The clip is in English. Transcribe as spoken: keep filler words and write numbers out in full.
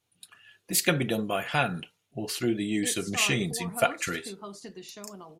This can be done by hand or through the use of machines in factories.